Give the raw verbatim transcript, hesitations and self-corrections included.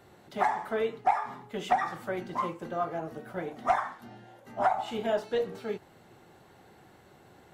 take the crate because she was afraid to take the dog out of the crate. Uh, she has bitten three